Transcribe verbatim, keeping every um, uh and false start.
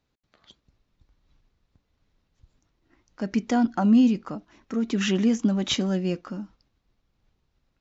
капитан америка против железного человека